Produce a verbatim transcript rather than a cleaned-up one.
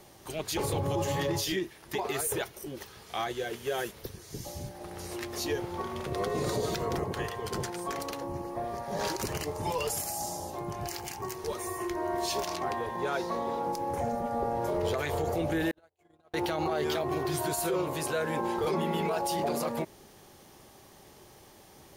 Grandir sans produits laitiers, T S R Crew. Aïe aïe aïe. Tiens. Aïe aïe aïe. J'arrive pour combler les lacunes avec un mic, un bon bis de seul, on vise la lune comme Mimi Mati dans un con.